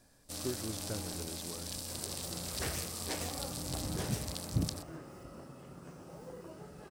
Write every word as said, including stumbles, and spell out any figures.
Scrooge was better than his word.